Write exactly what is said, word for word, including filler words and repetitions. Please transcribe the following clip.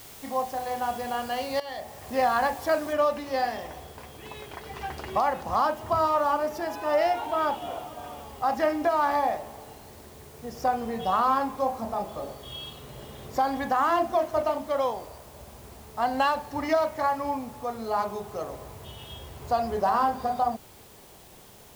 वो से लेना देना नहीं है, ये आरक्षण विरोधी है। और भाजपा और आरएसएस का एकमात्र एजेंडा है कि संविधान को खत्म करो, संविधान को खत्म करो और नागपुरिया कानून को लागू करो। संविधान खत्म